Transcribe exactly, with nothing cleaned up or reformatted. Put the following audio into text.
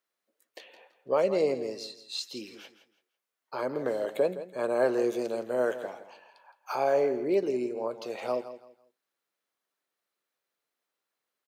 My name is Steve. I'm American, and I live in America. I really want to help